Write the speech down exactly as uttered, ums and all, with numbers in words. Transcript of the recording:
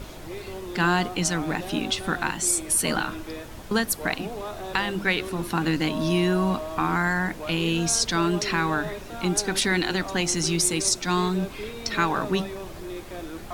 God is a refuge for us, Selah. Let's pray. I'm grateful, Father, that you are a strong tower. In Scripture and other places, you say strong tower. We